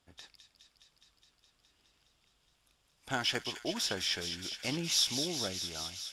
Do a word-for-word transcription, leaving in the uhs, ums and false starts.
PowerShape will also show you any small radii